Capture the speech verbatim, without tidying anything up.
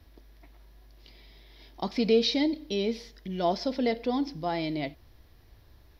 Oxidation is loss of electrons by an atom.